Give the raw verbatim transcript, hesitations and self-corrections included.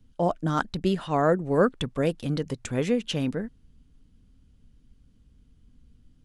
ought not to be hard work to break into the treasure chamber.